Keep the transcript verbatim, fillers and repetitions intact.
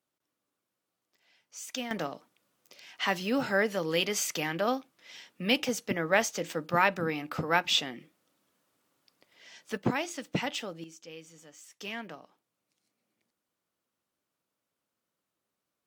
Scandal. Have you heard the latest scandal? Mick has been arrested for bribery and corruption. The price of petrol these days is a scandal.